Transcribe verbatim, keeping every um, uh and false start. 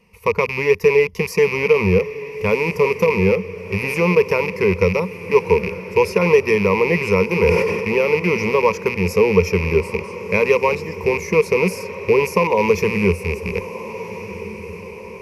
Fakat bu yeteneği kimseye duyuramıyor, kendini tanıtamıyor, e, vizyonu da kendi köyü kadar yok oluyor. Sosyal medyayla ama ne güzel değil mi? Dünyanın bir ucunda başka bir insana ulaşabiliyorsunuz. Eğer yabancı dil konuşuyorsanız o insanla anlaşabiliyorsunuz bile.